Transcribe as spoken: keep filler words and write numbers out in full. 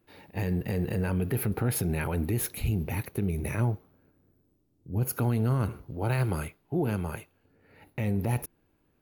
and, and, and I'm a different person now. And this came back to me now. What's going on? What am I? Who am I? And that's